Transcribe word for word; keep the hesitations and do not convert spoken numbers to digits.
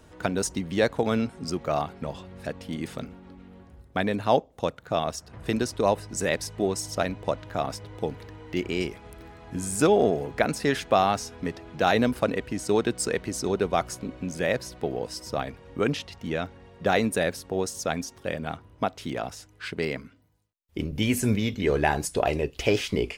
kann das die Wirkungen sogar noch vertiefen. Meinen Hauptpodcast findest du auf selbstbewusstsein podcast punkt de. So, ganz viel Spaß mit deinem von Episode zu Episode wachsenden Selbstbewusstsein wünscht dir dein Selbstbewusstseinstrainer Matthias Schwem. In diesem Video lernst du eine Technik